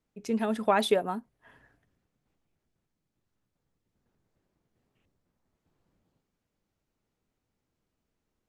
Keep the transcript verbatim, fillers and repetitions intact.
你经常去滑雪吗？